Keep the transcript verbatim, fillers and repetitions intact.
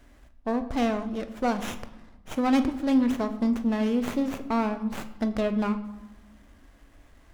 All pale, yet flushed, she wanted to fling herself into Marius' arms, and dared not.